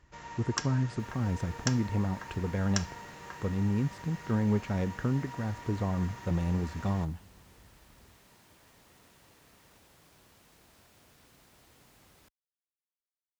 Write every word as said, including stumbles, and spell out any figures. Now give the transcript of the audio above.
With a cry of surprise, I pointed him out to the baronet, but in the instant during which I had turned to grasp his arm, the man was gone.